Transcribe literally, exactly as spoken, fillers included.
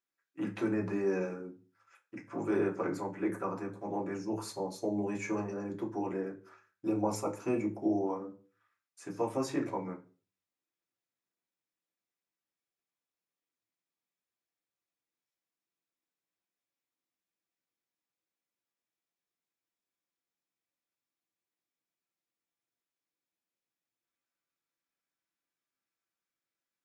Ils tenaient des, euh, ils pouvaient, par exemple, les garder pendant des jours sans, sans nourriture ni rien du tout pour les, les massacrer. Du coup, euh, c'est pas facile quand même.